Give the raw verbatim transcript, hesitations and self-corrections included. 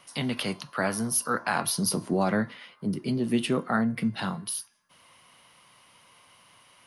indicate the presence or absence of water in the individual iron compounds.